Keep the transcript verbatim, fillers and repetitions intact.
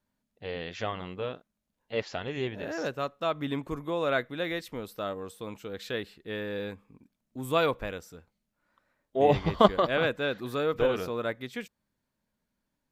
e, janrında efsane diyebiliriz. Evet, hatta bilim kurgu olarak bile geçmiyor Star Wars sonuç olarak şey e, uzay operası diye geçiyor. Evet evet uzay operası olarak geçiyor.